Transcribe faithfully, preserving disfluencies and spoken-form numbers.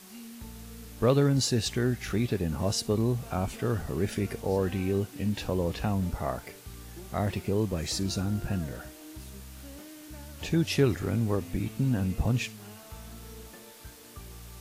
Brother and sister treated in hospital after horrific ordeal in Tullow Town Park. Article by Suzanne Pender. Two children were beaten and punched